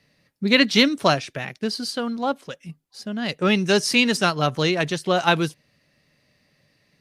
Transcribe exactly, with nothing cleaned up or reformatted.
We get a Jim flashback. This is so lovely. So nice. I mean, the scene is not lovely. I just, I was